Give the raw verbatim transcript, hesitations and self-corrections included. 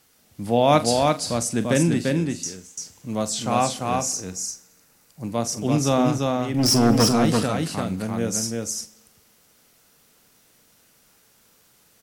Wort, Wort was, lebendig was lebendig ist, ist und was scharf, scharf ist. ist und was und unser, unser Leben so bereichern, bereichern kann, wenn wir es